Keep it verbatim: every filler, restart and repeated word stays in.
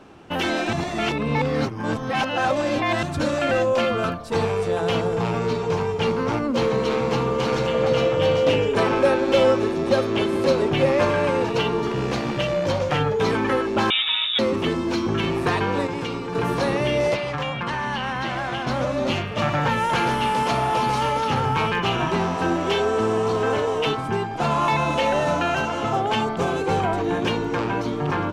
Bowing to your attention, and that love is just a silly game. Everybody's exactly the same. I'm sweet darling, oh, gonna get to you.